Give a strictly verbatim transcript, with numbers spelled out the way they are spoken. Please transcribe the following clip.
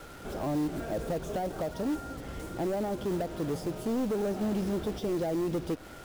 on uh, textile cotton, and when I came back to the city there was no reason to change. I knew the